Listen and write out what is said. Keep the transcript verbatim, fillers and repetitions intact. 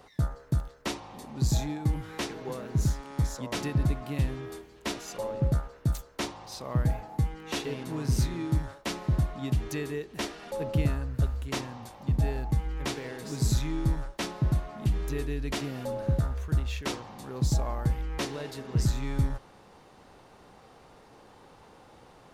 It was you. It was. You did it again. I saw you. Sorry. Shame. It was you. You did it again. Again. You did. Embarrassing. It was you. You did it again. I'm pretty sure. I'm real sorry. Allegedly. It was you.